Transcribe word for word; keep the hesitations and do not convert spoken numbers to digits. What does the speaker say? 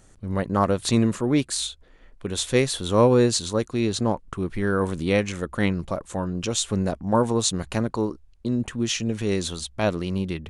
We might not have seen him for weeks, but his face was always as likely as not to appear over the edge of a crane platform just when that marvelous mechanical intuition of his was badly needed.